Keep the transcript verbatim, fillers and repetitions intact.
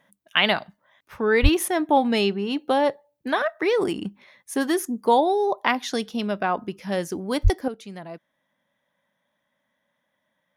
I know. Pretty simple maybe, but not really. So this goal actually came about because with the coaching that I